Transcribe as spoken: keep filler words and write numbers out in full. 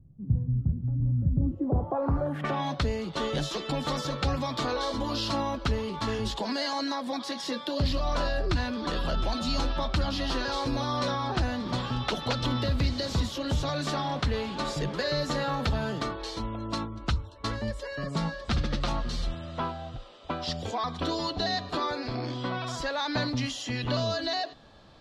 Tu vas pas le meuf tenter. Y'a ceux qu'on fait, ceux qu'on le ventre à la bouche remplie. Ce qu'on met en avant, c'est que c'est toujours les mêmes. Les vrais bandits ont pas peur, j'ai à mort la haine. Pourquoi tout est vide si sous le sol c'est rempli? C'est baiser en vrai. Je crois que tout déconne. C'est la même du sud au Népal.